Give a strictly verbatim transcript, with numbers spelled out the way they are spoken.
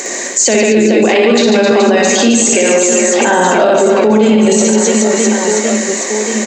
So you were able to work on those key skills uh, of recording, listening,